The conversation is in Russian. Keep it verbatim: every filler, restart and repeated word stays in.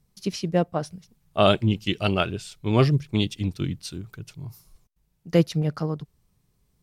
в себе опасность. А некий анализ. Мы можем применить интуицию к этому? Дайте мне колоду.